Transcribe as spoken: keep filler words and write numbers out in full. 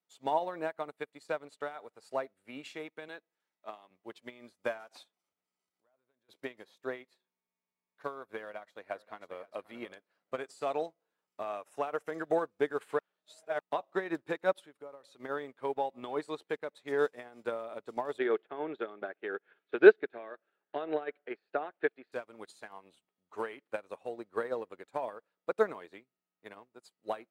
Smaller neck on a fifty-seven Strat with a slight V shape in it, um, which means that rather than just being a straight curve there, it actually has kind of a, a V in it. But it's subtle, uh, flatter fingerboard, bigger fret. Upgraded pickups, we've got our Sumerian Cobalt noiseless pickups here and uh, a DiMarzio tone zone back here. So this guitar, unlike a stock fifty-seven, which sounds great, that is a holy grail of a guitar, but they're noisy, you know, it's light,